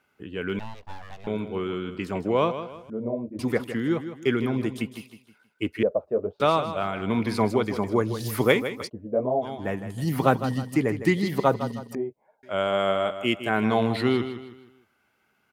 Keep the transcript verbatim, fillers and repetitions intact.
Il y a le nombre des envois, le nombre des ouvertures et le nombre des clics. Et puis à partir de ça, ben, le nombre des envois, des envois livrés, parce qu'évidemment, la livrabilité, la délivrabilité euh, est un enjeu